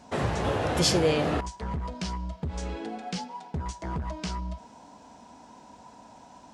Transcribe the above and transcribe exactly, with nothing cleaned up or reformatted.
Dişideyim.